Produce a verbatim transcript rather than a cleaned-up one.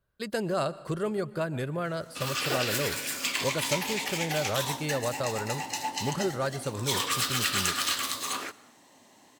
ఫలితంగా, ఖుర్రం యొక్క నిర్మాణ సంవత్సరాలలో ఒక సంక్లిష్టమైన రాజకీయ వాతావరణం ముఘల్ రాజసభను చుట్టుముట్టింది.